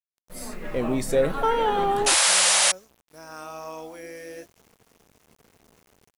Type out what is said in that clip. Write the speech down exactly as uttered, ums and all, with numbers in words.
And we say, hi.